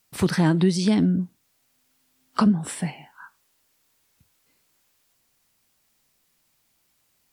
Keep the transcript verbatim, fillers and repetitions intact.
faudrait un deuxième. Comment faire ?